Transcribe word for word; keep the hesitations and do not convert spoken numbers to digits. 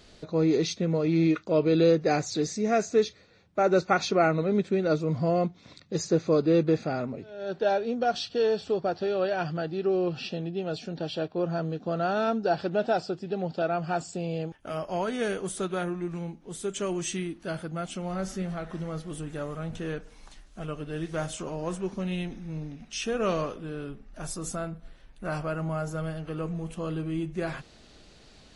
شبکه‌های اجتماعی قابل دسترسی هستش. بعد از پخش برنامه میتونید از اونها استفاده بفرمایید. در این بخش که صحبت‌های آقای احمدی رو شنیدیم، ازشون تشکر هم میکنم. در خدمت اساتید محترم هستیم. آقای استاد بحرالعلوم، استاد چاوشی، در خدمت شما هستیم. هر کدوم از بزرگواران که علاقه دارید بحث رو آغاز بکنیم. چرا اساساً رهبر معظم انقلاب مطالبه ده